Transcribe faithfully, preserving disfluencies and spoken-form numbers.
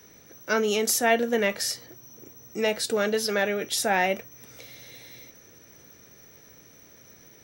on the inside of the next next one, doesn't matter which side.